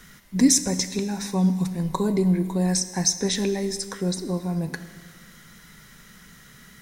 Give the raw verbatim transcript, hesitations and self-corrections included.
This particular form of encoding requires a specialized crossover mechanism.